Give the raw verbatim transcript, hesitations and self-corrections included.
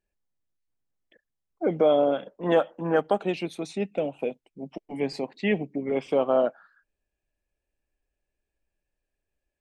Eh ben, il n'y a, il n'y a pas que les jeux de société, en fait. Vous pouvez sortir, vous pouvez faire, euh,